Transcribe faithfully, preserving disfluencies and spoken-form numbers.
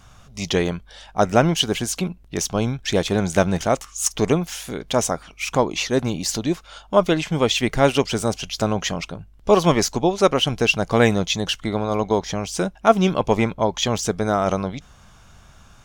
D J-em, a dla mnie przede wszystkim jest moim przyjacielem z dawnych lat, z którym w czasach szkoły średniej i studiów omawialiśmy właściwie każdą przez nas przeczytaną książkę. Po rozmowie z Kubą zapraszam też na kolejny odcinek Szybkiego Monologu o książce, a w nim opowiem o książce Bena Aronovicza